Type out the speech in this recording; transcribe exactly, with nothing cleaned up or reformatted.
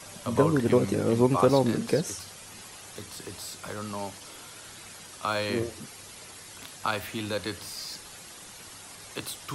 الجو دلوقتي اظن طلعوا من الكاس. It's it's I don't know. I I feel that it's it's too